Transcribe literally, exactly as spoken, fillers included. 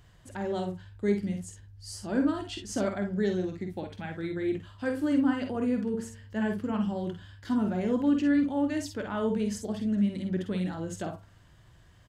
I love Greek myths so much, so I'm really looking forward to my reread. Hopefully my audiobooks that I've put on hold come available during August, but I will be slotting them in in between other stuff.